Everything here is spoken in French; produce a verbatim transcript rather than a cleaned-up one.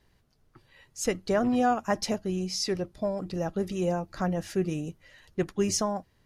Cette dernière atterrit sur le pont de la rivière Kanafuri, le brisant